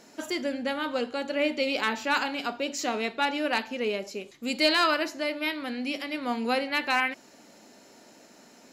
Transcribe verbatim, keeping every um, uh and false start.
ધંધામાં બરકત રહે તેવી આશા અને અપેક્ષા વેપારીઓ રાખી રહ્યા છે। વિતેલા વર્ષ દરમિયાન મંદી અને મોંઘવારીના કારણે